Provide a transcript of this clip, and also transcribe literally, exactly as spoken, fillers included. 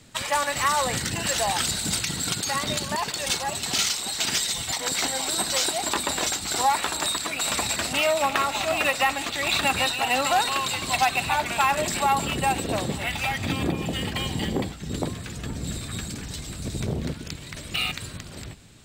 Down an alley to the dog. Standing left and right. And to remove the hips, blocking the street. Neil will now show you a demonstration of this maneuver. If I can have silence while he does so.